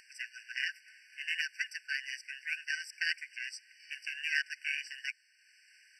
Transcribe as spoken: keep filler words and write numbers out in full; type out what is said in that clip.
And then a friend of mine has been running those cartridges into new applications.